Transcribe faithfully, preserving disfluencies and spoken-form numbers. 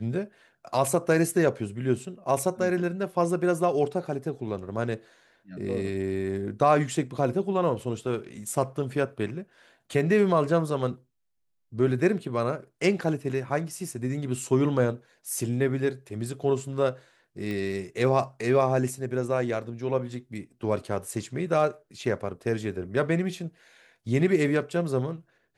Şimdi alsat dairesi de yapıyoruz biliyorsun. Alsat Hı hı. dairelerinde fazla biraz daha orta kalite kullanırım. Hani Ya doğru. eee, daha yüksek bir kalite kullanamam. Sonuçta sattığım fiyat belli. Kendi evimi alacağım zaman böyle derim ki bana en kaliteli hangisiyse dediğin gibi soyulmayan, silinebilir, temizlik konusunda eee, ev, ha- ev ahalisine biraz daha yardımcı olabilecek bir duvar kağıdı seçmeyi daha şey yaparım, tercih ederim. Ya benim için yeni bir ev yapacağım zaman